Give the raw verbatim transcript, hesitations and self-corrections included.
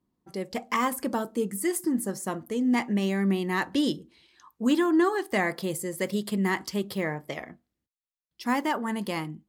to ask about the existence of something that may or may not be. We don't know if there are cases that he cannot take care of there. Try that one again.